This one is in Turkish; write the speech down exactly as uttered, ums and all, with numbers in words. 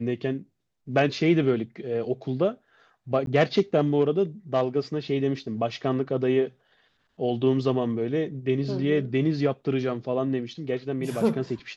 Deyken ben şeydi böyle e, okulda ba- gerçekten bu arada dalgasına şey demiştim. Başkanlık adayı olduğum zaman böyle Hı Denizli'ye hı. deniz yaptıracağım falan demiştim. Gerçekten beni başkan seçmişler.